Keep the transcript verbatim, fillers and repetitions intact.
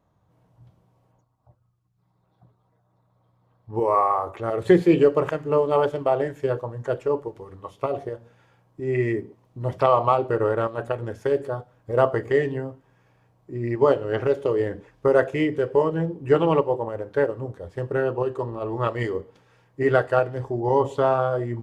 Buah, claro. Sí, sí, yo por ejemplo una vez en Valencia comí un cachopo por nostalgia y no estaba mal, pero era una carne seca, era pequeño y bueno, el resto bien. Pero aquí te ponen, yo no me lo puedo comer entero nunca, siempre voy con algún amigo y la carne jugosa y